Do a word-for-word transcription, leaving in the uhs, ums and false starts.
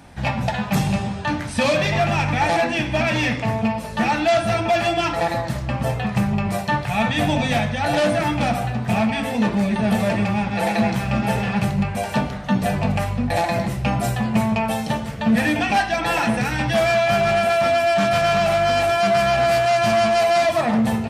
सोनी जमा गाजनी बाई जालो सांबा जमा kami mugia jalan samba kami mugi samba jama jadi mana jama sanjo